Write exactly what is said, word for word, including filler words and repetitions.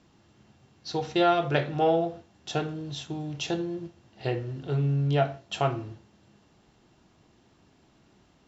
Sophia Blackmore, Chen Sucheng and Ng Yat Chuan